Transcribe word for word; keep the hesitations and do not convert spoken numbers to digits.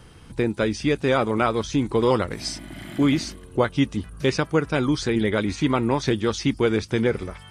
setenta y siete ha donado cinco dólares. Uis, Wakiti, esa puerta luce ilegalísima, no sé yo si puedes tenerla.